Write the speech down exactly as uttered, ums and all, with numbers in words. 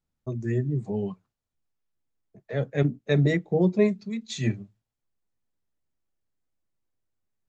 O dele voa. É, é, é meio contraintuitivo.